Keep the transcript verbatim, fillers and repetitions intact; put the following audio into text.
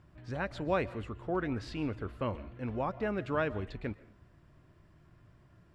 Zach's wife was recording the scene with her phone and walked down the driveway to confirm